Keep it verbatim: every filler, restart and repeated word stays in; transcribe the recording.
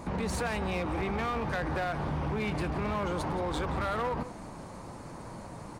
Описание времен, когда выйдет множество лжепророков.